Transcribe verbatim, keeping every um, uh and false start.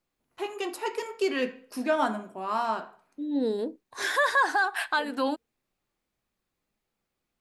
펭귄 퇴근길을 구경하는 거야. 오. 아니, 너무